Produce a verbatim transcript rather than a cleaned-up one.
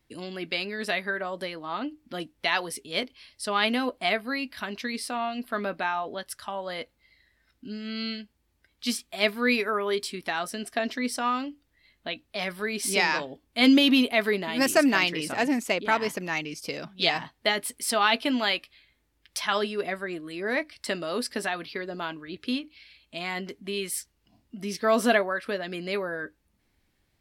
only bangers I heard all day long. Like, that was it. So I know every country song from about, let's call it, mm, just every early two thousands country song. Like, every single, yeah. and maybe every nineties. Some nineties. Song. I was going to say, probably yeah. some nineties, too. Yeah. yeah. That's, so I can, like, tell you every lyric to most, because I would hear them on repeat. And these, these girls that I worked with, I mean, they were